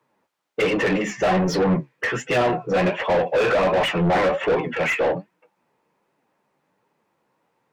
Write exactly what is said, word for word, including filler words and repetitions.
Er hinterließ seinen Sohn Christian, seine Frau Olga war schon lange vor ihm verstorben.